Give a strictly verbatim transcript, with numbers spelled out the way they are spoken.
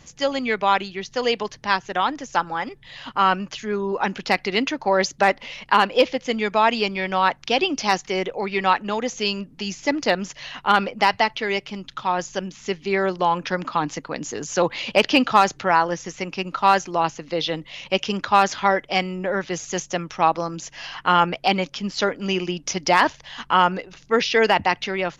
still in your body. You're still able to pass it on to someone um, through unprotected intercourse. But um, if it's in your body and you're not getting tested or you're not noticing these symptoms, um, that bacteria can cause some severe long-term consequences. So it can cause paralysis and can cause loss of vision. It can cause heart and nervous system problems, um, and it can certainly lead to death. Um, for sure, that bacteria